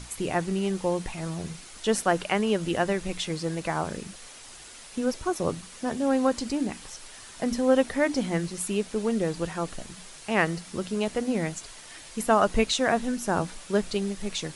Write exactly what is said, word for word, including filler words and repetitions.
It's the ebony and gold paneling, just like any of the other pictures in the gallery. He was puzzled, not knowing what to do next, until it occurred to him to see if the windows would help him, and, looking at the nearest, he saw a picture of himself lifting the picture